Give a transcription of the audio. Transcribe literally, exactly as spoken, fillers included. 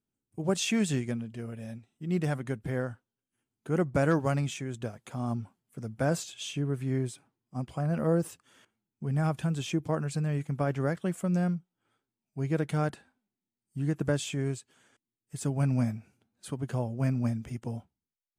But what shoes are you going to do it in? You need to have a good pair. Go to better running shoes dot com for the best shoe reviews on planet Earth. We now have tons of shoe partners in there. You can buy directly from them. We get a cut. You get the best shoes. It's a win-win. It's what we call a win-win, people.